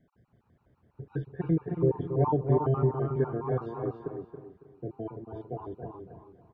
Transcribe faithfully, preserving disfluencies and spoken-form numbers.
This painting goes well beyond my generosity and my responsibility.